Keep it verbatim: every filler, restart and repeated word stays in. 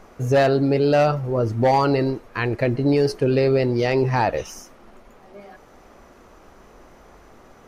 Zell Miller was born in and continues to live in Young Harris.